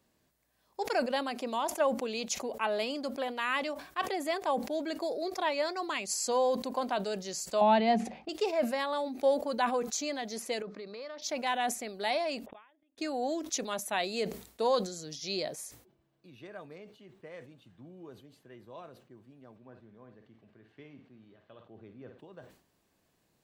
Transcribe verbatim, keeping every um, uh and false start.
O programa, que mostra o político além do plenário, apresenta ao público um Traiano mais solto, contador de histórias e que revela um pouco da rotina de ser o primeiro a chegar à Assembleia e quase que o último a sair todos os dias. E geralmente até vinte e duas, vinte e três horas, porque eu vim em algumas reuniões aqui com o prefeito e aquela correria toda.